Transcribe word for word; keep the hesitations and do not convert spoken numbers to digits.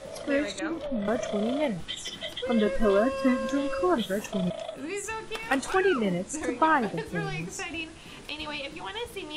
There we go. For twenty minutes. From the pillar to drink corn for twenty minutes. This is so cute. And twenty minutes there to buy the That's things. Really exciting. Anyway, if you want to see me